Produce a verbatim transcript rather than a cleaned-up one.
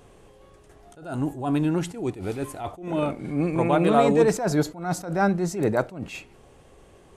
Da, da, nu, oamenii nu știu, uite, vedeți, acum nu, probabil... Nu ne interesează, eu spun asta de ani de zile, de atunci.